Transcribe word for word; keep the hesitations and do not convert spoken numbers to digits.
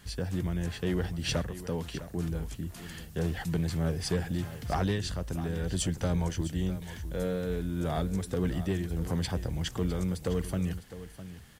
ساحلي معناها شيء واحد يشرف توا كي يقول في يعني يحب الناس هذا ساحلي. علاش؟ خاطر الريزولتا موجودين آه على المستوى الاداري ما فماش حتى مشكل، على المستوى الفني